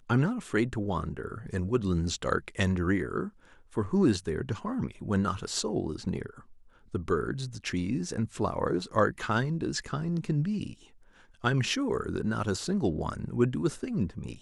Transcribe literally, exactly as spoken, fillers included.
I'm not afraid to wander in woodlands dark and drear, for who is there to harm me when not a soul is near? The birds, the trees, and flowers are kind as kind can be. I'm sure that not a single one would do a thing to me.